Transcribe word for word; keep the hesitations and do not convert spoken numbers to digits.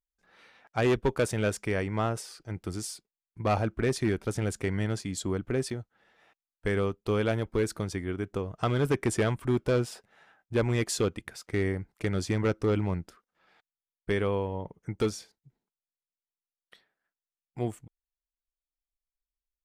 Hay épocas en las que hay más, entonces baja el precio, y otras en las que hay menos y sube el precio. Pero todo el año puedes conseguir de todo, a menos de que sean frutas ya muy exóticas, que, que no siembra todo el mundo. Pero entonces, uf,